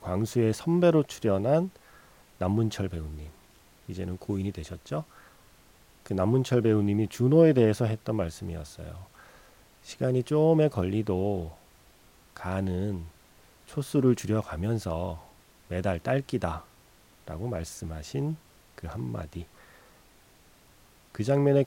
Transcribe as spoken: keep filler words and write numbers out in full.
광수의 선배로 출연한 남문철 배우님, 이제는 고인이 되셨죠. 그 남문철 배우님이 준호에 대해서 했던 말씀이었어요. 시간이 좀에 걸리도 가는 초수를 줄여가면서 매달 딸기다 라고 말씀하신 그 한마디. 그 장면에